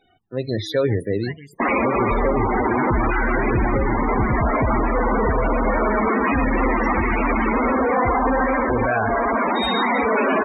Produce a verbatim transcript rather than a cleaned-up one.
Making a show here, baby. Making a show here. We're back.